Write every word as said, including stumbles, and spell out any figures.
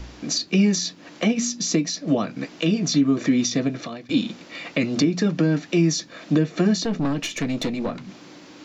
This is S six one eight zero three seven five E and date of birth is the first of March twenty twenty-one.